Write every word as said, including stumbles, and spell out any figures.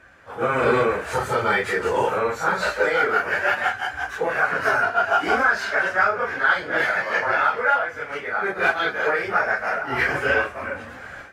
うんうん、刺さないけど刺してよ今しか使う時ないんだからこれ油はしてもいいけどこれ今だから